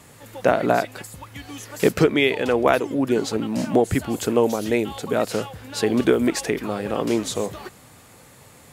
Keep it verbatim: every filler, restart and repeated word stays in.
that like it put me in a wider audience and more people to know my name, to be able to say, let me do a mixtape now, you know what I mean? So